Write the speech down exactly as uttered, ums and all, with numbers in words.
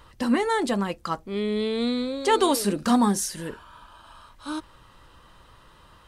ダメなんじゃないか。うーんじゃあどうする？我慢する。